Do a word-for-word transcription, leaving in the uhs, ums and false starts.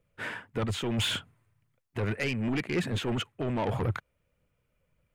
dat het soms, dat het één moeilijk is en soms onmogelijk.